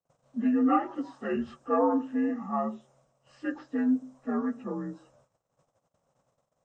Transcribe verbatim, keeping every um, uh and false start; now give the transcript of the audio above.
The United States currently has sixteen territories.